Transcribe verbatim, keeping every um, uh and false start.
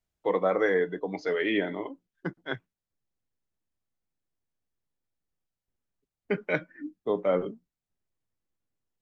acordar de, de cómo se veía, ¿no? Total.